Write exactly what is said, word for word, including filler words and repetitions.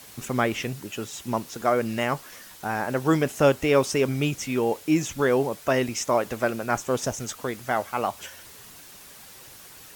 information, which was months ago and now. Uh, and a rumoured third D L C of Meteor is real, a barely started development. That's for Assassin's Creed Valhalla.